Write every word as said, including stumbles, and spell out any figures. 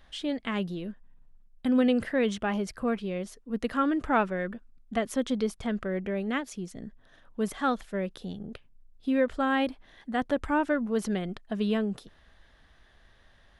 an ague, and when encouraged by his courtiers with the common proverb that such a distemper during that season was health for a king, he replied that the proverb was meant of a young king.